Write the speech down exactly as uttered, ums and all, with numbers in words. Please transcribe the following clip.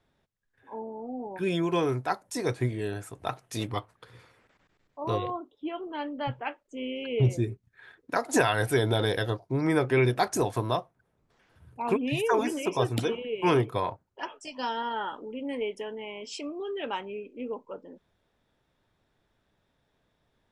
그 어, 이후로는 딱지가 되게 했어. 딱지 막. 어, 어, 기억난다, 딱지. 그치. 딱지는 안 했어, 옛날에. 약간 국민학교 이럴 때 딱지는 없었나? 그런 게 아니, 비슷한 거 우리는 있었을 것 같은데? 있었지. 그러니까. 딱지가, 우리는 예전에 신문을 많이 읽었거든.